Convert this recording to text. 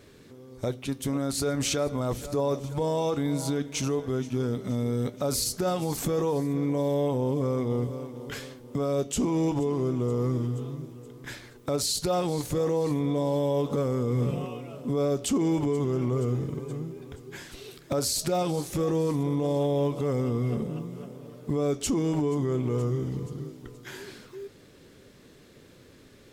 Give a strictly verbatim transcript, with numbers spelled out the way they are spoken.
هرکی تونست امشب هفتاد بار این ذکر رو بگه استغفر الله و اتوب الیه، استغفر الله و اتوب الیه، استغفر الله و اتوب الیه.